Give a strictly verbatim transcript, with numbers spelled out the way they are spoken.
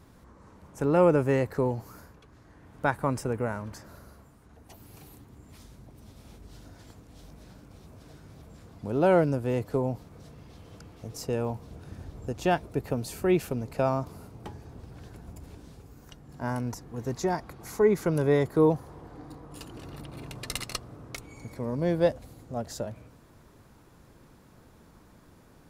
to lower the vehicle back onto the ground. We're lowering the vehicle until the jack becomes free from the car, and with the jack free from the vehicle, we can remove it like so.